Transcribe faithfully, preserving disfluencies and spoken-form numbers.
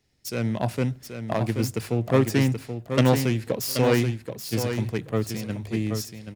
Um, often, um, I'll often, give us the full protein, the full protein. And also you've got soy, you've got which is a complete protein, and peas,